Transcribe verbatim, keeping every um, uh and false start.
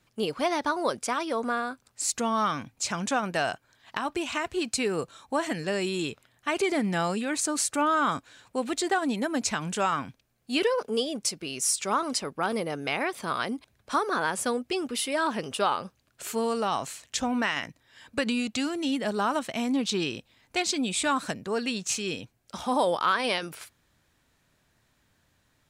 你会来帮我加油吗？ Strong, 强壮的。I'll be happy to, 我很乐意。I didn't know you're so strong. 我不知道你那么强壮。You don't need to be strong to run in a marathon. 跑马拉松并不需要很壮。Full of, 充满。But you do need a lot of energy. 但是你需要很多力气。Oh, I am